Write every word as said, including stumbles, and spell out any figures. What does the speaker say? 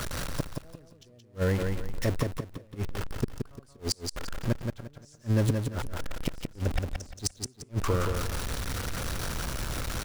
January at the and the emperor.